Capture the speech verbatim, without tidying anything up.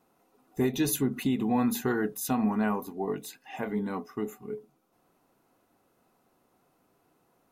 They just repeat once heard someone else's words, having no proof of it.